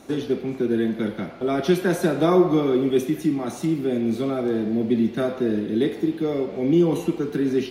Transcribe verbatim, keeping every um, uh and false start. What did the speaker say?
zeci de puncte de reîncărcare. La acestea se adaugă investiții masive în zona de mobilitate electrică, o mie o sută treizeci